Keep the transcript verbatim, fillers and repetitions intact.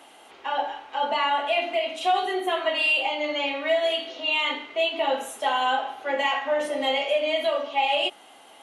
uh, about if they've chosen somebody and then they really can't think of stuff for that person, that it, it is okay.